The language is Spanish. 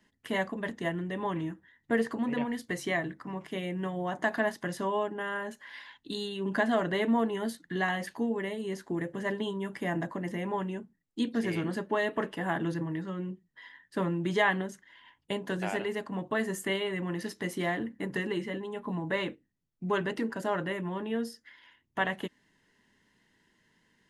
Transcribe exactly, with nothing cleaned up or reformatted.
queda convertida en un demonio, pero es como un Mira, demonio especial, como que no ataca a las personas y un cazador de demonios la descubre y descubre pues al niño que anda con ese demonio y pues eso no sí, se puede porque ajá, los demonios son, son villanos. Entonces él le claro. dice como pues este demonio es especial, entonces le dice al niño como ve, vuélvete un cazador de demonios para que